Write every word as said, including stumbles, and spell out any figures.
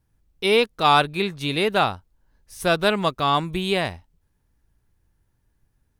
एह् कारगिल जिले दा सदर-मकाम बी ऐ।